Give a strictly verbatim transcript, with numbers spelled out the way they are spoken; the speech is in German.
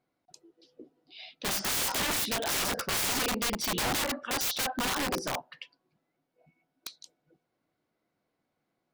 Das Gasgemisch wird also quasi in den Zylinder gepresst statt nur angesaugt.